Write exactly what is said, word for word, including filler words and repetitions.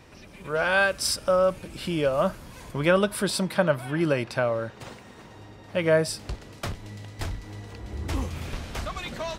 Rats up here. We gotta look for some kind of relay tower. Hey guys. Somebody call